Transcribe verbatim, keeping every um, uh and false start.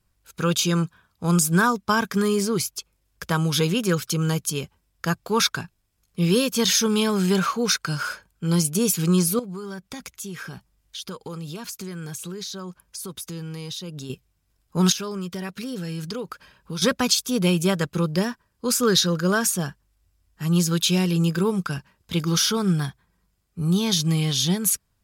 Впрочем, он знал парк наизусть, к тому же видел в темноте, как кошка. Ветер шумел в верхушках, но здесь внизу было так тихо, что он явственно слышал собственные шаги. Он шел неторопливо и вдруг, уже почти дойдя до пруда, услышал голоса. Они звучали негромко, приглушенно, нежные, женские.